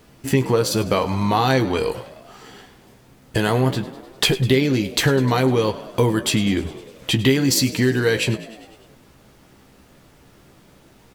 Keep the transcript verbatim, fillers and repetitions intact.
think less about my will. And I want to t- daily turn my will over to you, to daily seek your direction.